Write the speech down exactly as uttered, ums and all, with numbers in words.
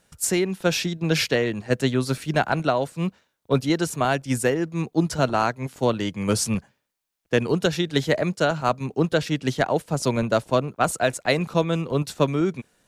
zehn verschiedene Stellen hätte Josephine anlaufen und jedes Mal dieselben Unterlagen vorlegen müssen. Denn unterschiedliche Ämter haben unterschiedliche Auffassungen davon, was als Einkommen und Vermögen